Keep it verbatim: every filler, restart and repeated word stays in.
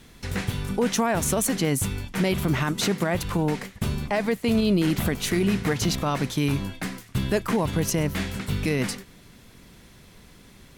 Or try our sausages, made from Hampshire bred pork. Everything you need for a truly British barbecue. The Cooperative. Good.